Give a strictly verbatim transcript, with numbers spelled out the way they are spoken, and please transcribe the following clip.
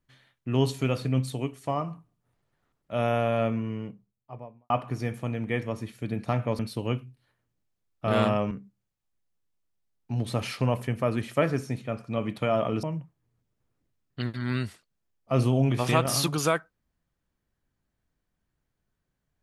los für das Hin- und Zurückfahren. Ähm, aber mal abgesehen von dem Geld, was ich für den Tank aus und zurück, Ja. ähm, muss das schon auf jeden Fall. Also ich weiß jetzt nicht ganz genau, wie teuer alles ist. Mhm. Also Was ungefähre hattest du Ahnung. gesagt?